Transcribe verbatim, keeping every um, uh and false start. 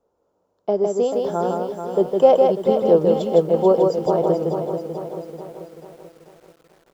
At the same time, the gap between the rich and poor is widening.